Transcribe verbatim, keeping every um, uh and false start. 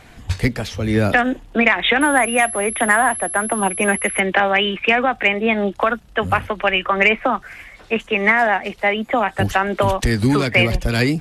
Qué casualidad. Yo, mira, yo no daría por hecho nada hasta tanto Martín no esté sentado ahí. Si algo aprendí en mi corto paso por el Congreso es que nada está dicho hasta tanto ¿Usted duda sucede. que va a estar ahí?